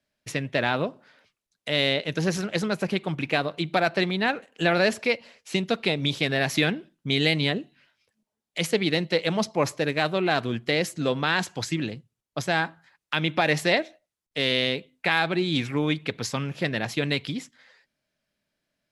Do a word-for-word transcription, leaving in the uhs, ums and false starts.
se ha enterado. Eh, entonces es, es un mensaje complicado. Y para terminar, la verdad es que siento que mi generación, millennial, es evidente, hemos postergado la adultez lo más posible. O sea, a mi parecer, eh, Cabri y Rui, que pues son generación X,